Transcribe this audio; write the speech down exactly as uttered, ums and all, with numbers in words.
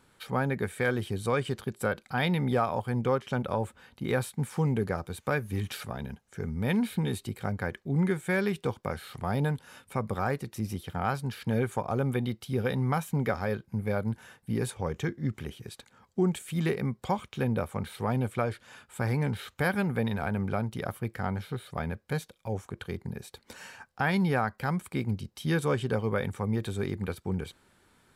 Schweinegefährliche Seuche tritt seit einem Jahr auch in Deutschland auf. Die ersten Funde gab es bei Wildschweinen. Für Menschen ist die Krankheit ungefährlich, doch bei Schweinen verbreitet sie sich rasend schnell, vor allem wenn die Tiere in Massen gehalten werden, wie es heute üblich ist. Und viele Importländer von Schweinefleisch verhängen Sperren, wenn in einem Land die afrikanische Schweinepest aufgetreten ist. Ein Jahr Kampf gegen die Tierseuche, darüber informierte soeben das Bundes